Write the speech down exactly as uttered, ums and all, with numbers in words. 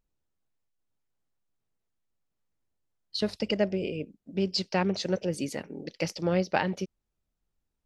شفت كده بي- بيج بتعمل شنط لذيذة، بتكستمايز بقى انت.